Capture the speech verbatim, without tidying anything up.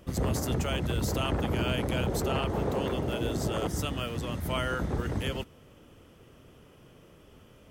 Must have tried to stop the guy, got him stopped and told him that his uh, semi was on fire. We're able